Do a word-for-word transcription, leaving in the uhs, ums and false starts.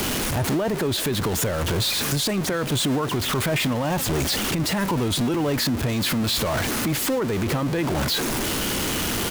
Athletico's physical therapists, the same therapists who work with professional athletes, can tackle those little aches and pains from the start, before they become big ones.